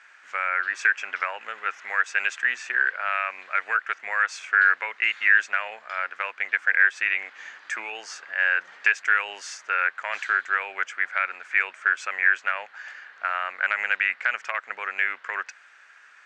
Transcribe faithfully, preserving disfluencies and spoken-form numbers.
Uh, research and development with Morris Industries here. Um, I've worked with Morris for about eight years now, uh, developing different air seeding tools, uh, disc drills, the contour drill, which we've had in the field for some years now. Um, and I'm going to be kind of talking about a new prototype